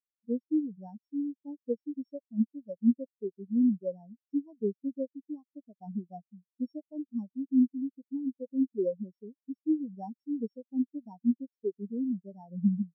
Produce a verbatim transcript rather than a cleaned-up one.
दोस्तों, युवराज सिंह इस बार फिर से ऋषभ पंत से बैटिंग टेस्ट देते हुए नजर आए। जी हाँ दोस्तों, जैसे कि आपको पता होगा कि ऋषभ पंत भारतीय टीम के लिए कितना इंपॉर्टेंट प्लेयर है, सो इसलिए युवराज सिंह ऋषभ पंत को बैटिंग टेस्ट देते हुए नजर आ रहे हैं।